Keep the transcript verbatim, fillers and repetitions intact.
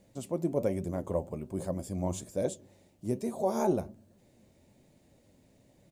σας πω τίποτα για την Ακρόπολη που είχαμε θυμώσει χθες, γιατί έχω άλλα.